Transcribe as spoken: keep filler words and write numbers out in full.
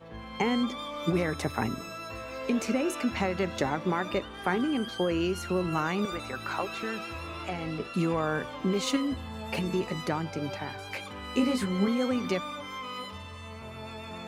and where to find them. In today's competitive job market, finding employees who align with your culture and your mission can be a daunting task. It is really difficult.